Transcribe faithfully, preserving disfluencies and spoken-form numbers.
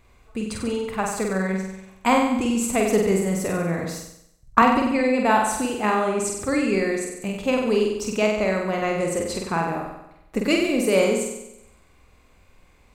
between customers and these types of business owners. I've been hearing about Sweet Alleys for years and can't wait to get there when I visit Chicago. The good news is